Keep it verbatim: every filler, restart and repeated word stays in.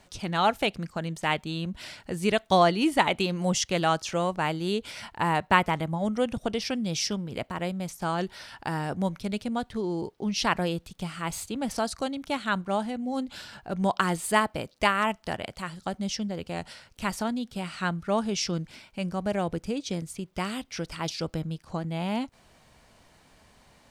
کنار فکر میکنیم زدیم، زیر قالی زدیم مشکلات رو، ولی بدن ما اون رو خودش رو نشون میده. برای مثال ممکنه که ما تو اون شرایطی که هستیم احساس کنیم که همراهمون معذبه، درد داره. تحقیقات نشون داده که کسانی که همراهشون هنگام رابطه جنسی درد رو تجربه میکنه